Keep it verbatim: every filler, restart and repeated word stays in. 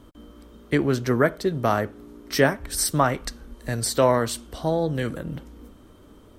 It was directed by Jack Smite and stars Paul Newman.